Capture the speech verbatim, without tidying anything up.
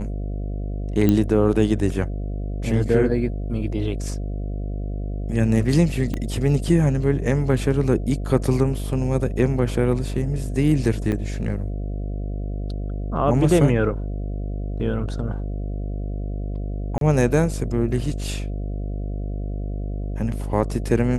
elli dörde gideceğim. Çünkü elli dörde git mi gideceksin? Ya ne bileyim, çünkü iki bin iki hani böyle en başarılı, ilk katıldığımız sunuma da en başarılı şeyimiz değildir diye düşünüyorum. Abi Ama sen bilemiyorum diyorum sana. ama nedense böyle hiç hani Fatih Terim'in